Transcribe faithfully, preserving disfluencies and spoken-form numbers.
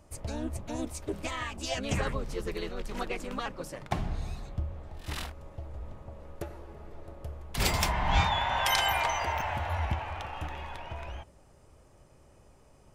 Да, детка! Не забудьте заглянуть в магазин Маркуса.